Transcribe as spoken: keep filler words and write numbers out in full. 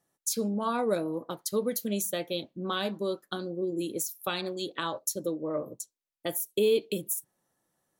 tomorrow, October twenty-second, my book, Unruly, is finally out to the world. That's it. It's